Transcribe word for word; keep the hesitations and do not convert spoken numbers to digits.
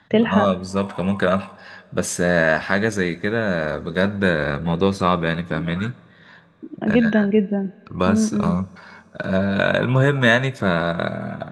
اه تلحق. بالظبط، كان ممكن ألحق. بس آه، حاجة زي كده بجد آه، موضوع صعب يعني، فاهماني؟ جدا جدا. بس م -م. اه آه، المهم يعني ف